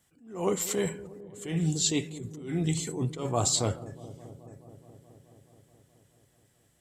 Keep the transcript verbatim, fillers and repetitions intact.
Läufe befinden sich gewöhnlich unter Wasser.